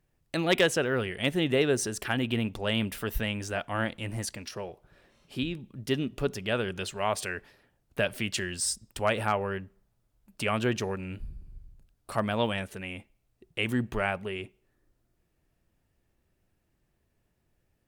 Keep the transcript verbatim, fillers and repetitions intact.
And like I said earlier, Anthony Davis is kind of getting blamed for things that aren't in his control. He didn't put together this roster that features Dwight Howard, DeAndre Jordan, Carmelo Anthony, Avery Bradley,